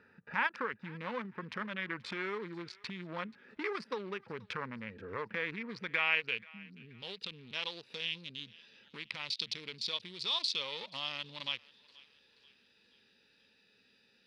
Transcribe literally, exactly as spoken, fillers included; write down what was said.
Patrick, you know him from Terminator two. He was T one. He was the liquid Terminator, okay? He was the guy that molten metal thing, and he'd reconstitute himself. He was also on one of my